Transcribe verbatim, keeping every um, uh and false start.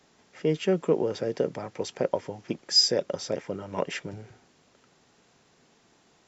feature groups were cited by prospects of a week set aside for the launchment